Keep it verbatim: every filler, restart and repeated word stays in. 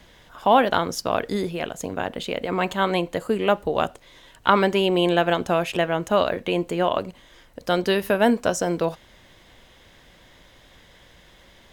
har ett ansvar i hela sin värdekedja. Man kan inte skylla på att ah, men det är min leverantörs leverantör, det är inte jag. Utan du förväntas ändå